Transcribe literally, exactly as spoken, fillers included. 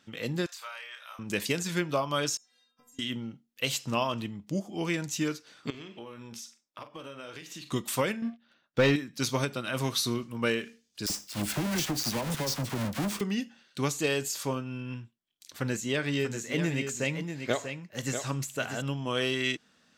endet, weil ähm, der Fernsehfilm damals hat sich eben echt nah an dem Buch orientiert mhm. und hat mir dann auch richtig gut gefallen, weil das war halt dann einfach so nochmal das filmische Zusammenfassen von dem Buch für mich. Du hast ja jetzt von von der Serie von das Ende nicht gesehen. Ja. Das ja. haben sie da auch nochmal